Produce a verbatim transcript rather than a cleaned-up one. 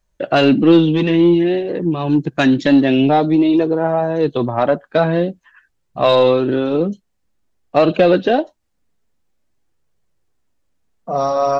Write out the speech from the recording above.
Elbrus भी नहीं है, माउंट कंचनजंगा भी नहीं लग रहा है, ये तो भारत का है। और और क्या बचा?